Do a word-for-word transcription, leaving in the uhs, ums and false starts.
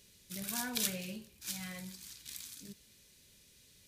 the hard way, and